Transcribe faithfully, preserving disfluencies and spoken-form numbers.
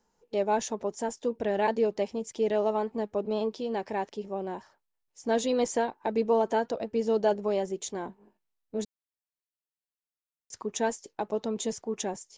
je vášho podcastu pre rádiotechnicky relevantné podmienky na krátkych vlnách. Snažíme sa, aby bola táto epizóda dvojjazyčná. Vždy českú časť a potom českú časť.